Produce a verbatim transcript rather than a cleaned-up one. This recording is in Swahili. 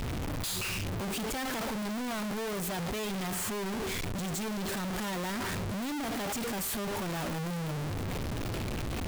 Ukitaka kununua nguo za bei nafuu jijini Kampala, nenda katika soko la Uhuru.